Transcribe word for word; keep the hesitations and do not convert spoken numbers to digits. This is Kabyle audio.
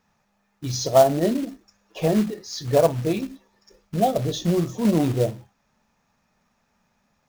Isɣanen kkan-d seg Rebbi neɣ d asnulfu n umdan?